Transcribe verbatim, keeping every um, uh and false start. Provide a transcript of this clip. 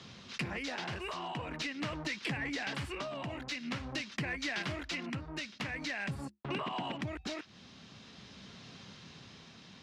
callas? No. ¿Por qué no te callas? No. ¿Por qué no te callas? ¿Por qué no te callas? No. ¿Por, por